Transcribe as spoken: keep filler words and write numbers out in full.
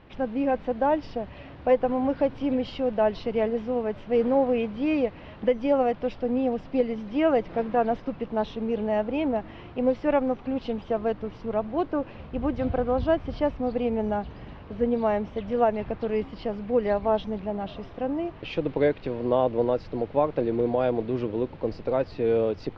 Нужно двигаться дальше, поэтому мы хотим еще дальше реализовывать свои новые идеи, доделывать то, что не успели сделать, когда наступит наше мирное время, и мы все равно включимся в эту всю работу и будем продолжать. Сейчас мы временно занимаємося ділами, які зараз більш важливі для нашої країни. Щодо проєктів на дванадцятому кварталі, ми маємо дуже велику концентрацію цікавих